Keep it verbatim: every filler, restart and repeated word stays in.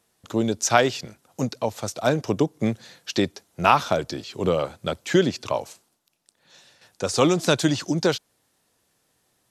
grüne Zeichen. Und auf fast allen Produkten steht nachhaltig oder natürlich drauf. Das soll uns natürlich unterscheiden.